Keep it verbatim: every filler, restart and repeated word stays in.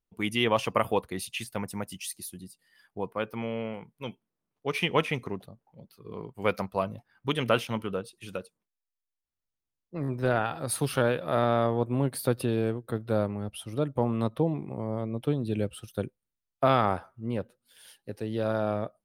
по идее, ваша проходка, если чисто математически судить. Вот, поэтому, ну, очень-очень круто вот, в этом плане. Будем дальше наблюдать и ждать. Да, слушай, а вот мы, кстати, когда мы обсуждали, по-моему, на том, на той неделе обсуждали. А, нет, это я